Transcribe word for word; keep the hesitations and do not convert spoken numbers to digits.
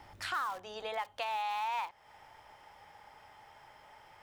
ข่าวดีเลยล่ะแก